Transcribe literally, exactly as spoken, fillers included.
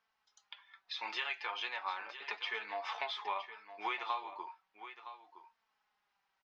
Son directeur général est actuellement François Ouédraogo.